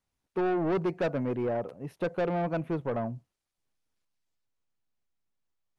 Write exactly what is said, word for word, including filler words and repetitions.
तो वो दिक्कत है मेरी यार, इस चक्कर में मैं कंफ्यूज पड़ा हूँ।